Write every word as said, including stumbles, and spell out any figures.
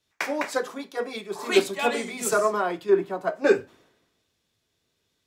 Fortsätt skicka videos till oss så kan vi visa de här i Kul i kant här. Nu!